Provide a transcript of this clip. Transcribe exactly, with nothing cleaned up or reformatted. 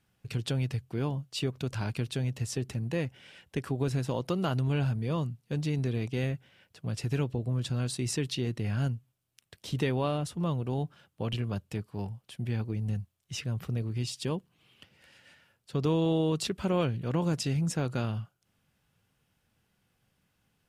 결정이 됐고요. 지역도 다 결정이 됐을 텐데, 근데 그곳에서 어떤 나눔을 하면 현지인들에게 정말 제대로 복음을 전할 수 있을지에 대한 기대와 소망으로 머리를 맞대고 준비하고 있는 이 시간 보내고 계시죠? 저도 칠, 팔월 여러 가지 행사가